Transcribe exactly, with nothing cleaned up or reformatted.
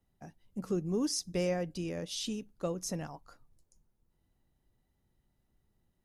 include moose, bear, deer, sheep, goats, and elk.